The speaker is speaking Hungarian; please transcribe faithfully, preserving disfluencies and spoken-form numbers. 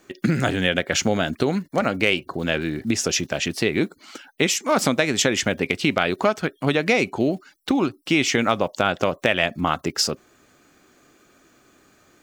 nagyon érdekes momentum. Van a Geico nevű biztosítási cégük, és azt mondták, ez is elismerték egy hibájukat, hogy, hogy a Geico túl későn adaptálta a telematicsot.